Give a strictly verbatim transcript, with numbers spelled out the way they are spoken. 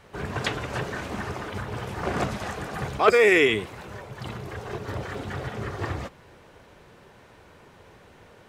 待て。